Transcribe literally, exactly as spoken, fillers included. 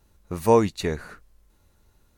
Wojciech